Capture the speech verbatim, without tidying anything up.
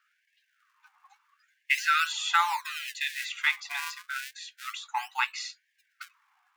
It is also home to the Strickland sports complex.